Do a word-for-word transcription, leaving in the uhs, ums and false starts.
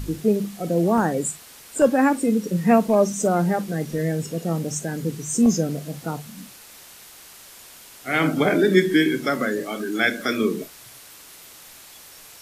to think otherwise. So perhaps you need to help us, uh, help Nigerians better understand the season of government. Um, well, let me start by on the lighter note.